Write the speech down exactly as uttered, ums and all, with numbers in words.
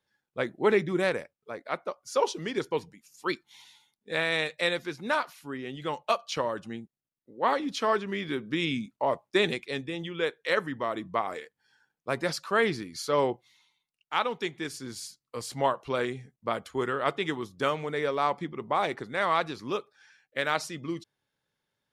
Like, where they do that at? Like, I thought social media is supposed to be free. And, and if it's not free and you're going to upcharge me, why are you charging me to be authentic and then you let everybody buy it? Like, that's crazy. So I don't think this is a smart play by Twitter. I think it was dumb when they allowed people to buy it, because now I just look and I see blue